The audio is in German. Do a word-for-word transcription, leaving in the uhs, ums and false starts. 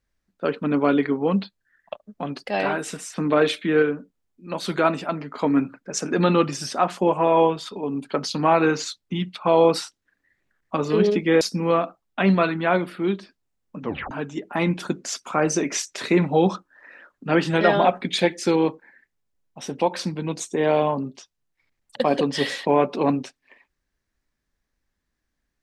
Da habe ich mal eine Weile gewohnt. Und da Geil. ist es zum Beispiel noch so gar nicht angekommen. Da ist halt immer nur dieses Afro-Haus und ganz normales Beat-Haus. Also Mhm. richtiges nur einmal im Jahr gefüllt. Und dann halt die Eintrittspreise extrem hoch. Und da habe ich ihn halt auch mal Ja. abgecheckt, so was für Boxen benutzt er und so weiter und so fort. Und